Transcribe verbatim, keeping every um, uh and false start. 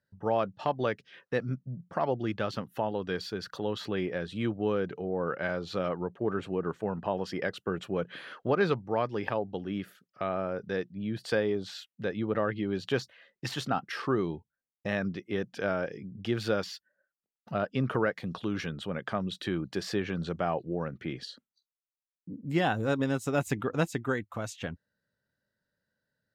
broad public that m- probably doesn't follow this as closely as you would or as uh, reporters would or foreign policy experts would. What is a broadly held belief uh, that you say is that you would argue is just it's just not true, and it uh, gives us uh, incorrect conclusions when it comes to decisions about war and peace? Yeah, I mean that's that's a gr- that's a great question.